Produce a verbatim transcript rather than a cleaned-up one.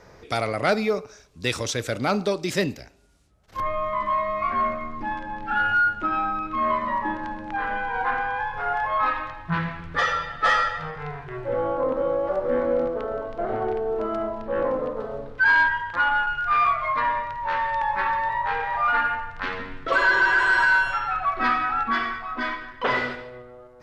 Para la radio, de José Fernando Dicenta.